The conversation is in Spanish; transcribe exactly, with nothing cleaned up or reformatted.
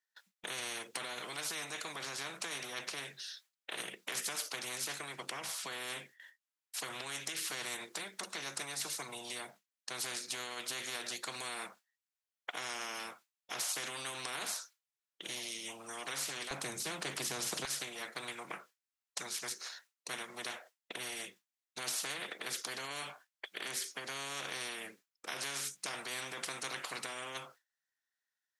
Eh, para una siguiente conversación te diría que eh, esta experiencia con mi papá fue, fue muy diferente porque ya tenía su familia. Entonces yo llegué allí como a, a, a ser uno más y no recibí la atención que quizás recibía con mi mamá. Entonces, bueno, mira, eh, no sé, espero, espero eh, hayas también de pronto recordado